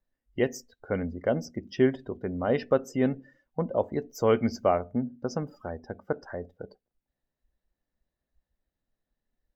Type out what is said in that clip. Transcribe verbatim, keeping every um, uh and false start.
Jetzt können Sie ganz gechillt durch den Mai spazieren und auf Ihr Zeugnis warten, das am Freitag verteilt wird.